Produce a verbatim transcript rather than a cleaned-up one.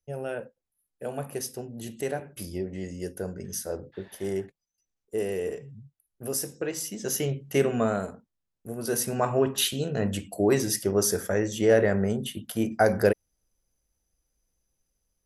ela é uma questão de terapia, eu diria também, sabe? Porque é, você precisa, assim, ter uma, vamos dizer assim, uma rotina de coisas que você faz diariamente que